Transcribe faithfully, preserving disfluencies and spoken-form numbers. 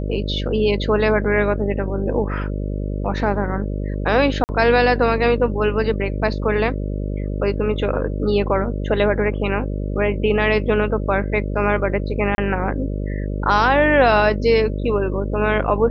এই ছো- ইয়ে ছোলে ভাটুরের কথা যেটা বললে, উফ, অসাধারণ। আমি ওই সকালবেলা তোমাকে আমি তো বলবো যে ব্রেকফাস্ট করলে ওই তুমি চ- ইয়ে করো, ছোলে ভাটুরে খেয়ে নাও। এবার ডিনারের জন্য তো পারফেক্ট তোমার বাটার চিকেন আর নান। আর আহ, যে কি বলবো, তোমার অবশ্যই